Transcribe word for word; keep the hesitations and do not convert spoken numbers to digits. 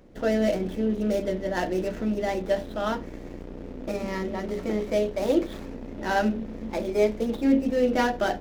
toilet and shoes you made of that video for me that I just saw. And I'm just going to say thanks. Um, I didn't think you would be doing that, but